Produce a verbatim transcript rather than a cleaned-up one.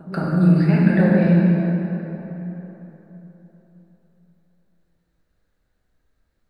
Còn nhiều khác nữa đâu em.